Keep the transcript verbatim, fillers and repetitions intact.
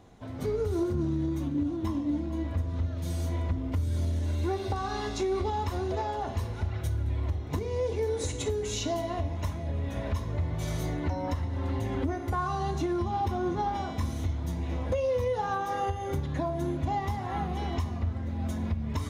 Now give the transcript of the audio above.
Remind you of the love we used to share. Remind you of the love beyond compare.